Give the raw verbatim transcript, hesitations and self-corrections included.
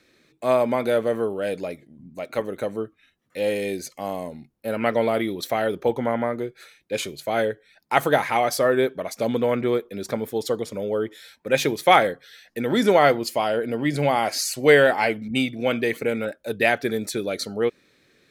uh, manga I've ever read, like like cover to cover, is um, and I'm not gonna lie to you, it was fire. The Pokemon manga, that shit was fire. I forgot how I started it, but I stumbled onto it, and it's coming full circle, so don't worry. But that shit was fire. And the reason why it was fire, and the reason why I swear I need one day for them to adapt it into like some real